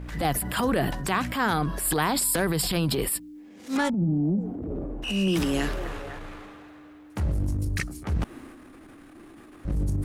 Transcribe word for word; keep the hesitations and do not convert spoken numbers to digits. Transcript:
That's coda.com slash service changes. Media.